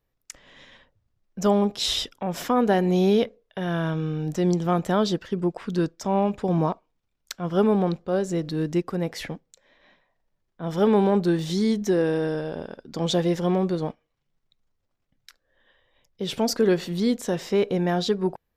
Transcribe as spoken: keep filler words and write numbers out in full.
Donc en fin d'année, hem, deux mille vingt et un, j'ai pris beaucoup de temps pour moi. Un vrai moment de pause et de déconnexion. Un vrai moment de vide, heu, dont j'avais vraiment besoin. Et je pense que le vide, ça fait émerger beaucoup